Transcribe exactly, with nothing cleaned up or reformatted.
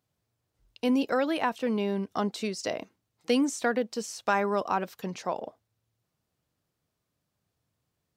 In the early afternoon on Tuesday, things started to spiral out of control.